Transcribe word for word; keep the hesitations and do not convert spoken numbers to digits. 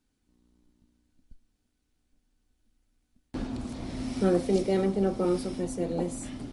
No, definitivamente no podemos ofrecerles